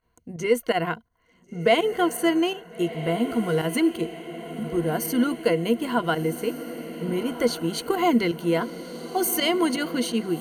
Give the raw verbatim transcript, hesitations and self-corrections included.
جس طرح بینک افسر نے ایک بینک ملازم کے برا سلوک کرنے کے حوالے سے میری تشویش کو ہینڈل کیا، اس سے مجھے خوشی ہوئی۔